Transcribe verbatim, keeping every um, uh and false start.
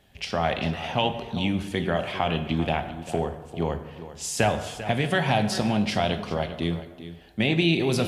try and help you figure out how to do that for yourself. Have you ever had someone try to correct you? Maybe it was a